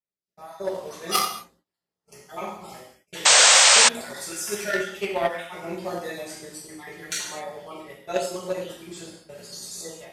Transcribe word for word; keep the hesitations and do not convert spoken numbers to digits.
So this is the charge cable already unplugged in, as you can see right here from my old one. It does look like it uses this.